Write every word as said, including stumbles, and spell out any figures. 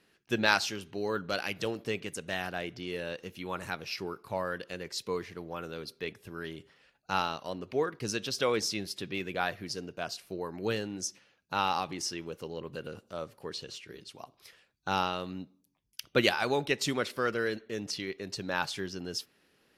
the Masters board, but I don't think it's a bad idea if you want to have a short card and exposure to one of those big three uh, on the board, because it just always seems to be the guy who's in the best form wins, uh, obviously with a little bit of, of course, history as well. Um, but yeah, I won't get too much further in, into into Masters in this